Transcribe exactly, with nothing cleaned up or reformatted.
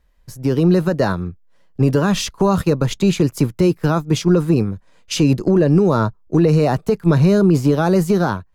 סדירים לבדם. נדרש כוח יבשתי של צוותי קרב משולבים, שידעו לנוע ולהעתק מהר מזירה לזירה,